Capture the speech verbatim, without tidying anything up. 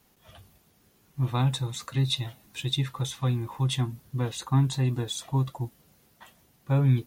"Walczał skrycie, przeciwko swoim chuciom, bez końca i bez skutku, pełni